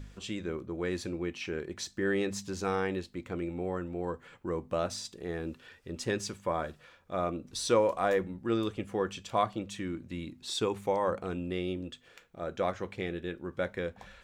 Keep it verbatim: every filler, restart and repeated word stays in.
The, the ways in which uh, experience design is becoming more and more robust and intensified. Um, so I'm really looking forward to talking to the so far unnamed uh, doctoral candidate, Rebecca